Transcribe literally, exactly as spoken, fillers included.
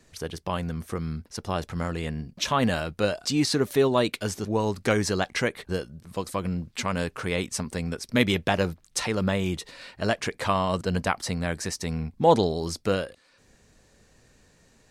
They're just buying them from suppliers primarily in China. But do you sort of feel like as the world goes electric, that Volkswagen trying to create something that's maybe a better tailor-made electric car than adapting their existing models? But